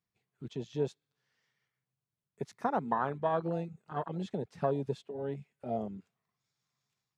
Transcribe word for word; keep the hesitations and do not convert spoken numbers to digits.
which is just, it's kind of mind-boggling. I'm just going to tell you the story. Um,